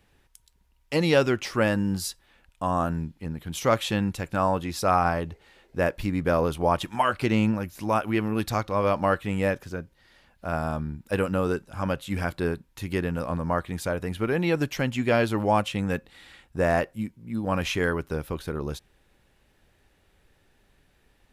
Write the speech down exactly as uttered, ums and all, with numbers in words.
Any other trends on in the construction technology side that P B Bell is watching? Marketing, like a lot, we haven't really talked a lot about marketing yet because I, um, I don't know that how much you have to to get into on the marketing side of things. But any other trends you guys are watching that that you you want to share with the folks that are listening?